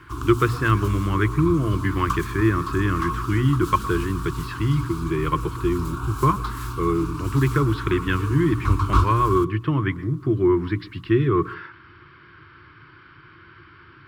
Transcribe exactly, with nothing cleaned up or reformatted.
de passer un bon moment avec nous en buvant un café, un thé, un jus de fruits, de partager une pâtisserie que vous avez rapportée ou, ou pas. Euh, dans tous les cas, vous serez les bienvenus et puis on prendra euh, du temps avec vous pour euh, vous expliquer euh,